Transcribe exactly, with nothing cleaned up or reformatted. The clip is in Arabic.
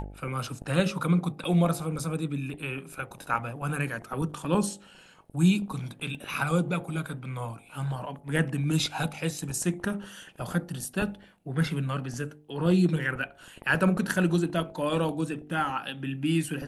فما شفتهاش، وكمان كنت اول مره اسافر المسافه دي بال... فكنت تعبان، وانا راجع اتعودت خلاص. وكنت ال- الحلويات بقى كلها كانت بالنهار، يا نهار أبيض، بجد مش هتحس بالسكه لو خدت ريستات وماشي بالنهار، بالذات قريب من الغردقه. يعني انت ممكن تخلي الجزء بتاع القاهره وجزء بتاع بلبيس